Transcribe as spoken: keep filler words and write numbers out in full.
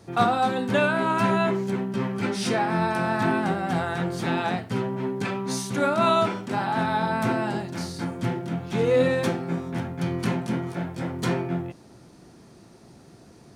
Our love shines like strobe lights, yeah.